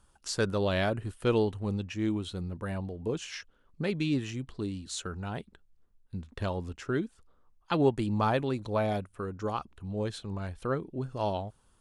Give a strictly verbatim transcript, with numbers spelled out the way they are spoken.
said the lad who fiddled when the Jew was in the bramble bush. "May be as you please, Sir Knight. And to tell the truth, I will be mightily glad for a drop to moisten my throat withal."